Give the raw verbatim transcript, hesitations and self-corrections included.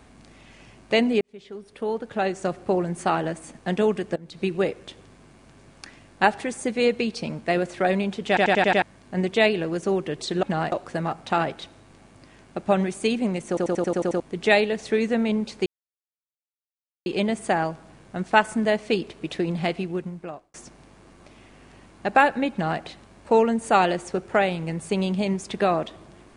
Then the officials tore the clothes off Paul and Silas and ordered them to be whipped. After a severe beating, they were thrown into jail, and the jailer was ordered to lock them up tight. Upon receiving this order, the jailer threw them into the inner cell and fastened their feet between heavy wooden blocks. About midnight, Paul and Silas were praying and singing hymns to God,